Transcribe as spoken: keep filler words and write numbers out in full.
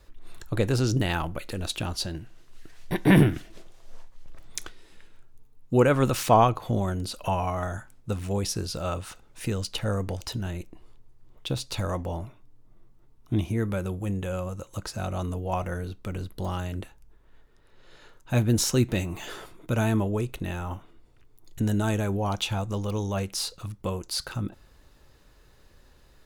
Okay, this is Now by Dennis Johnson. Whatever the foghorns are, the voices of feels terrible tonight. Just terrible. And here by the window that looks out on the waters but is blind. I have been sleeping, but I am awake now. In the night I watch how the little lights of boats come